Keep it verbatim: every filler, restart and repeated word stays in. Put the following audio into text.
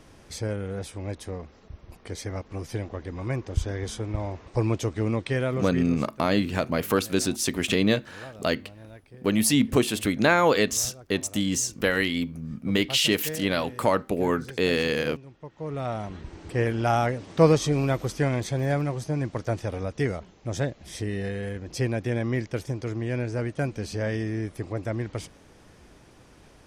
Es un hecho que se va a producir en cualquier momento, o sea, eso no, por mucho que uno quiera. Los when I had my first visits to Christiania, like when you see Pusher Street now, it's it's these very makeshift, you know, cardboard. Uh, un poco la, que la, todo es una cuestión en sanidad, una cuestión de importancia relativa. No sé, si eh, China tiene mil trescientos millones de habitantes y hay cincuenta mil personas